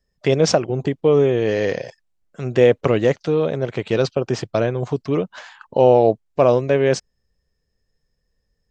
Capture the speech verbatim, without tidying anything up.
¿Tienes algún tipo de, de proyecto en el que quieras participar en un futuro? ¿O para dónde ves?